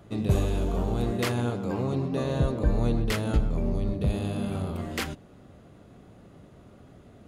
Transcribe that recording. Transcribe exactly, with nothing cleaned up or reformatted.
Going down, going down, going down, going down.